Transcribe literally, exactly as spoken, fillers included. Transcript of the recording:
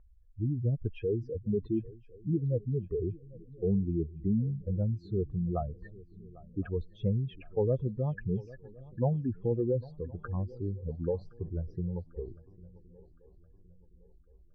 These apertures admitted, even at midday, only a dim and uncertain light, which was changed for utter darkness long before the rest of the castle had lost the blessing of day.